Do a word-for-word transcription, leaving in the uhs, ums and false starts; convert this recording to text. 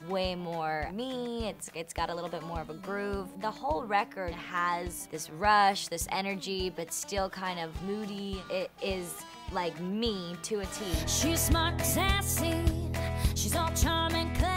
way more me. It's it's got a little bit more of a groove. The whole record has this rush, this energy, but still kind of moody. It is like me to a T. She's smart, sassy. She's all charming.